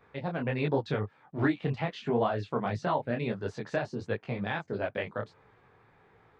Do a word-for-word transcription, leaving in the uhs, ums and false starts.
I haven't been able to recontextualize for myself any of the successes that came after that bankruptcy.